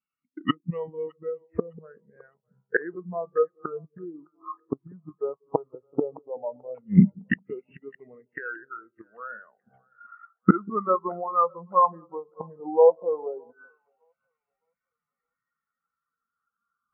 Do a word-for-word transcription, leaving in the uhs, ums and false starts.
This is my little best friend right now. Ava's my best friend too, but she's the best friend that spends all my money because she doesn't want to carry hers around. This one doesn't want nothing from me but for me to love her right now.